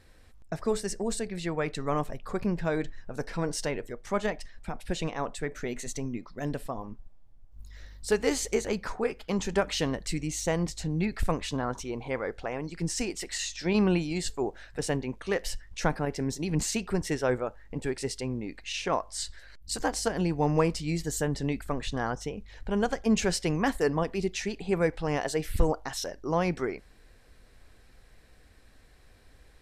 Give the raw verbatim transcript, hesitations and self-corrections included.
Of course, this also gives you a way to run off a quick encode of the current state of your project, perhaps pushing it out to a pre-existing Nuke render farm. So this is a quick introduction to the send to Nuke functionality in HeroPlayer, and you can see it's extremely useful for sending clips, track items, and even sequences over into existing Nuke shots. So that's certainly one way to use the send to Nuke functionality, but another interesting method might be to treat HeroPlayer as a full asset library.